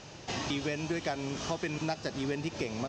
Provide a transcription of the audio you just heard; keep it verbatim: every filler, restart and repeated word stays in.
อีเวนต์ด้วยกันเขาเป็นนักจัดอีเวนต์ที่เก่ง